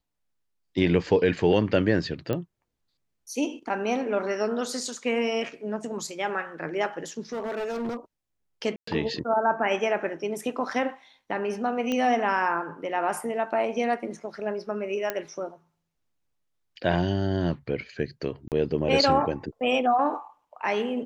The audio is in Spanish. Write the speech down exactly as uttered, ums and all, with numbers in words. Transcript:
Y lo fo- el fogón también, ¿cierto? Sí, también los redondos esos que no sé cómo se llaman en realidad, pero es un fuego redondo que te Sí, cubre sí. toda la paellera, pero tienes que coger la misma medida de la, de la base de la paellera, tienes que coger la misma medida del fuego. Ah, perfecto. Voy a tomar eso en Pero, cuenta. pero hay